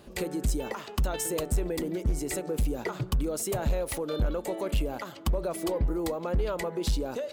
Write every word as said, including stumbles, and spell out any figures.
Kejitia, tax a temen is a secbefia. The Osea hair for no cocochia. Boga for brew, a mania mabishia.